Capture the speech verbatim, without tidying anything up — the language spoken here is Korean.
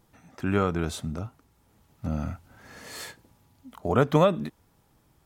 들려드렸습니다. 네. 오랫동안